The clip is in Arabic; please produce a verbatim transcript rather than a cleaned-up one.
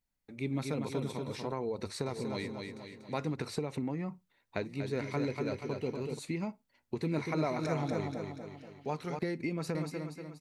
هتجيب مثلا البطاطس هتقشرها وتغسلها في الميه. بعد ما تغسلها في الميه هتجيب زي حله كده، هتحط البطاطس فيها وتملى الحله على اخرها ميه. وهتروح جايب ايه مثلا،